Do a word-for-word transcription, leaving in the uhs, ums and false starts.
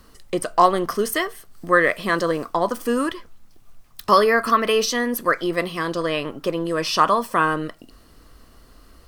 It's all inclusive. We're handling all the food, all your accommodations. We're even handling getting you a shuttle from